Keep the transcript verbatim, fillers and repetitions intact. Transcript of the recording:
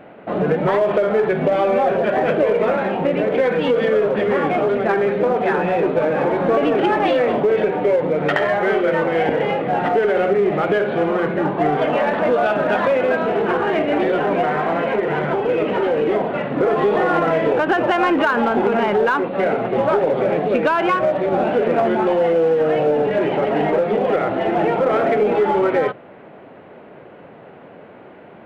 Una volta al mese ballo, per il certo divertimento, quella è scorda, quella non è, quella era prima, adesso non è più quella. Scusa, da bere? Cosa stai mangiando, Antonella? Cicoria? Quello, sì, però anche con quello elettrico.